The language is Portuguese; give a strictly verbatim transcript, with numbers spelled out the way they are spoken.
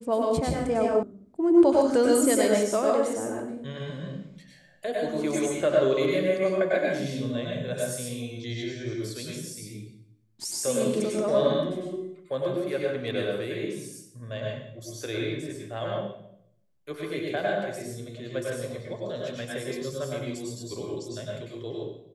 volte a ter alguma importância na história, sabe? Uhum. É porque o Itadori, ele é meio apagadinho, né? Assim, de Jujutsu em si. Tanto que quando, quando eu vi a primeira vez, né, os trailers e tal, eu fiquei, caraca, esse anime aqui vai ser muito importante. Mas aí os meus amigos nos grupos, né, que eu tô,